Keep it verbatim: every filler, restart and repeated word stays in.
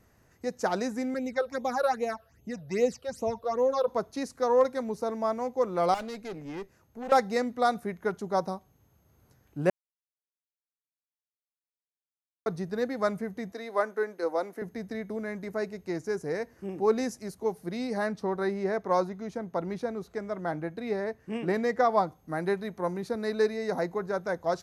ये चालीस दिन में निकल के बाहर आ गया। ये देश के सौ करोड़ और पच्चीस करोड़ के मुसलमानों को लड़ाने के लिए पूरा गेम प्लान फिट कर चुका था। जितने भी एक सौ तिरेपन, एक सौ बीस, एक सौ तिरेपन, दो सौ पचानवे के केसेस है, पुलिस इसको फ्री हैंड छोड़ रही है। प्रोसिक्यूशन परमिशन उसके अंदर मैंडेटरी है लेने का, वहां मैंडेटरी परमिशन नहीं ले रही है, ये हाईकोर्ट जाता है, कॉस्ट